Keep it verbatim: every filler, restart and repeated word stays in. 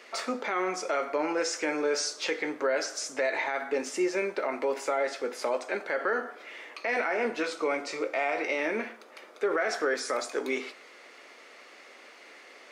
Two pounds of boneless, skinless chicken breasts that have been seasoned on both sides with salt and pepper. And I am just going to add in the raspberry sauce that we